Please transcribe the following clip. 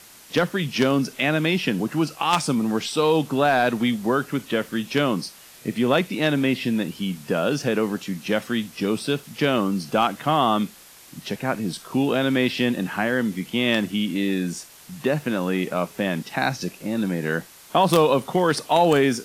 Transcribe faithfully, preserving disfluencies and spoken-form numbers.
Jeffrey Jones Animation, which was awesome, and we're so glad we worked with Jeffrey Jones. If you like the animation that he does, head over to jeffrey joseph jones dot com and check out his cool animation and hire him if you can. He is definitely a fantastic animator. Also, of course, always